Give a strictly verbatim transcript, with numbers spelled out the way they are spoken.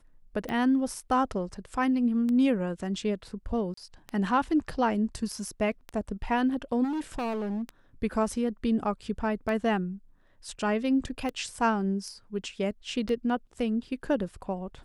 but Anne was startled at finding him nearer than she had supposed, and half inclined to suspect that the pan had only fallen because he had been occupied by them, striving to catch sounds which yet she did not think he could have caught.